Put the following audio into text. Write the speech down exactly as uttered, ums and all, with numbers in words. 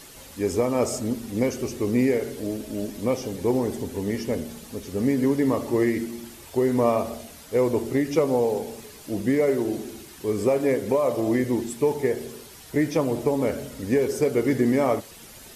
je za nas nešto što nije u, u našem domovinskom promišljanju. Znači da mi ljudima koji, kojima, evo dok pričamo, ubijaju zadnje blago u idu stoke, pričamo o tome gdje sebe vidim ja,